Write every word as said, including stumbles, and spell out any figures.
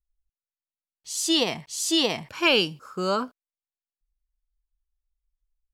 谢谢配合。